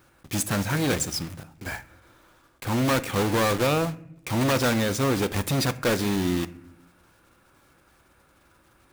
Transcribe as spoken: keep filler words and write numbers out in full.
비슷한 사기가 있었습니다. 네. 경마 결과가 경마장에서 이제 베팅샵까지